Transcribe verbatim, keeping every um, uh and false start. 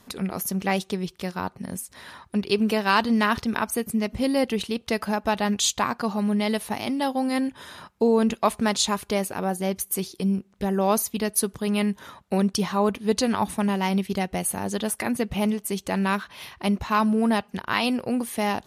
und aus dem Gleichgewicht geraten ist. Und eben gerade nach dem Absetzen der Pille durchlebt der Körper dann starke hormonelle Veränderungen und oftmals schafft er es aber selbst, sich in Balance wiederzubringen und die Haut wird dann auch von alleine wieder besser. Also das Ganze pendelt sich dann nach ein paar Monaten ein, ungefähr